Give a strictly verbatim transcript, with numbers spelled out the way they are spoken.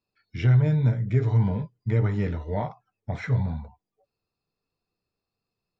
Germaine Guèvremont, Gabriel Roy en furent membres.